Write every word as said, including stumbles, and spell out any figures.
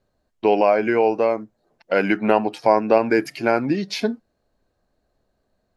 dolaylı yoldan e, Lübnan mutfağından da etkilendiği için